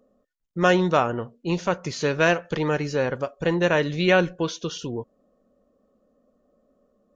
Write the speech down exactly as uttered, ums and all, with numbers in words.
Ma invano, infatti Sévère prima riserva prenderà il via al posto suo.